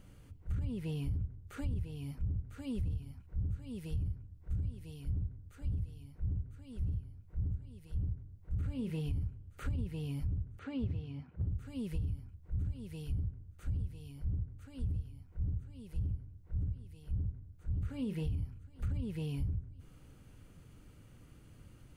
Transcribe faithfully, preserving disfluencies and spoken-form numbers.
Preview, preview, preview, preview, preview, preview, preview, preview, preview, preview, preview, preview, preview, preview, preview, preview, preview, preview, preview.